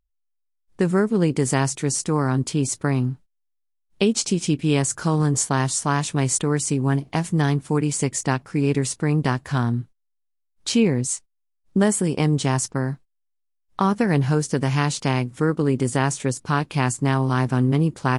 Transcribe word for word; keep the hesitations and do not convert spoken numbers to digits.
The Verbally Disastrous Store on Teespring. https colon slash slash my store c one f nine forty-six dot creatorspring dot com. Cheers. Leslie M. Jasper. Author and host of the hashtag Verbally Disastrous podcast, now live on many platforms.